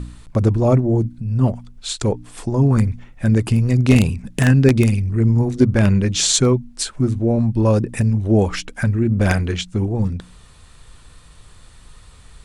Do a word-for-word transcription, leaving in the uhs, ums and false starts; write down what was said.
But the blood would not stop flowing, and the king again and again removed the bandage soaked with warm blood and washed and rebandaged the wound.